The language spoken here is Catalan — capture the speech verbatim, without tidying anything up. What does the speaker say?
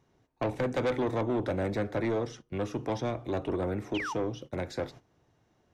El fet d'haver-lo rebut en anys anteriors no suposa l'atorgament forçós en exercici.